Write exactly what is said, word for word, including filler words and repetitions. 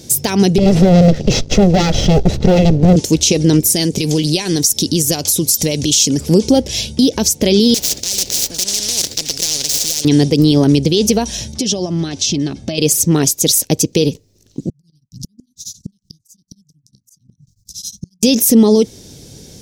ста мобилизованных из Чувашии устроили бунт в учебном центре в Ульяновске из-за отсутствия обещанных выплат, и австралиец на Даниила Медведева в тяжелом матче на Пэрис Мастерс. А теперь владельцы молочных